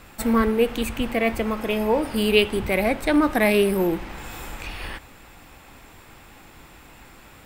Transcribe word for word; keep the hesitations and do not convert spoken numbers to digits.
आसमान में किसकी तरह चमक रहे हो? हीरे की तरह चमक रहे हो।